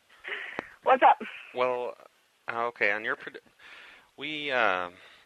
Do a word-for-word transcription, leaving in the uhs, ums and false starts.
What's up? Well, okay, on your... Produ- we, uh,